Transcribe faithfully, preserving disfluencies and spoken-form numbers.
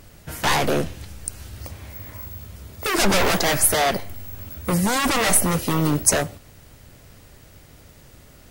Friday. Think about what I've said. Review the lesson if you need to.